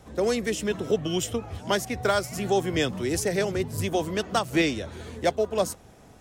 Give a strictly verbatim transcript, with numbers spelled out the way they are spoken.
Então é um investimento robusto, mas que traz desenvolvimento. Esse é realmente desenvolvimento na veia. E a população